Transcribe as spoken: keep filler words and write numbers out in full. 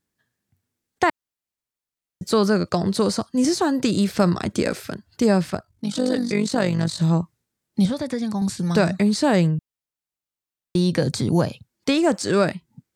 带做这个工作的时候，你是算第一份吗？第二份？第二份。你说就是云摄影的时候，你说在这间公司吗？对，云摄影第一个职位，第一个职位。